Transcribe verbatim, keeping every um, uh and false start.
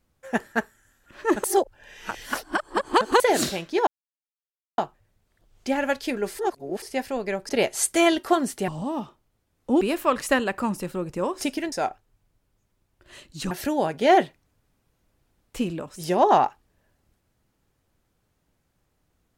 Så sen tänker jag, det hade varit kul att få konstiga frågor också. Det. Ställ konstiga ja. Och be folk ställa konstiga frågor till oss. Tycker du inte så? Ja. Frågor. Till oss. Ja.